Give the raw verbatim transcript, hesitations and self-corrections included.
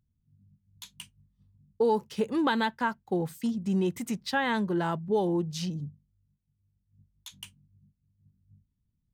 Oke mgbanaka kọfị dị n'etiti triangle abụọ ojii.